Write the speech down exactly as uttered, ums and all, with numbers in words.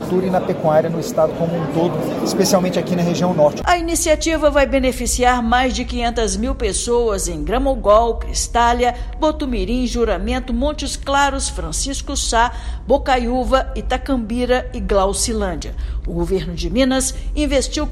e na pecuária no estado como um todo, especialmente aqui na região norte. A iniciativa vai beneficiar mais de quinhentas mil pessoas em Gramogol, Cristália, Botumirim, Juramento, Montes Claros, Francisco Sá, Bocaiúva, Itacambira e Glaucilândia. O governo de Minas investiu